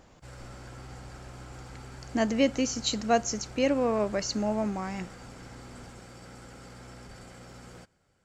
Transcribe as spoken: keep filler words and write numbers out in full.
на две тысячи двадцать первого восьмого мая